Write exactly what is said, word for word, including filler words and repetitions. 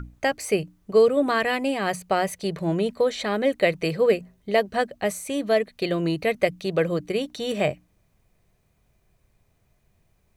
तब से, गोरुमारा ने आसपास की भूमि को शामिल करते हुए लगभग अस्सी वर्ग किलोमीटर तक की बढ़ोतरी की है।